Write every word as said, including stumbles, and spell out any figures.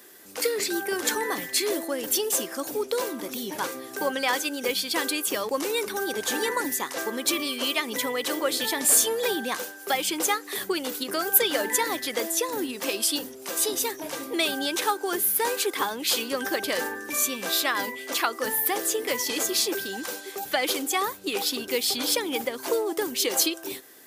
这是一个充满智慧、惊喜和互动的地方。我们了解你的时尚追求，我们认同你的职业梦想，我们致力于让你成为中国时尚新力量。Fashion家为你提供最有价值的教育培训，线下每年超过三十堂实用课程，线上超过三千个学习视频。Fashion家也是一个时尚人的互动社区。